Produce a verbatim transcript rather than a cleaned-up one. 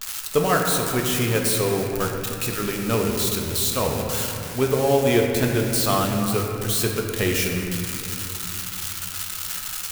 the marks of which he had so particularly noticed in the snow, with all the attendant signs of precipitation